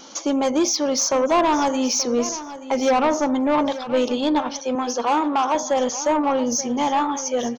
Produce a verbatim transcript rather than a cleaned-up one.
Timmad-is ur yessaweḍ ara ad yiswis, ad yerreẓ amennuɣ n Iqbayliyen ɣef timmuzɣa, ma ɣas ar ass-a ur yegzim ara asirem.